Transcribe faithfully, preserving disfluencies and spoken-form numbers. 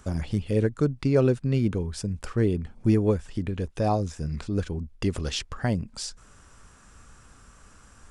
Uh, he had a good deal of needles and thread, wherewith he did a thousand little devilish pranks.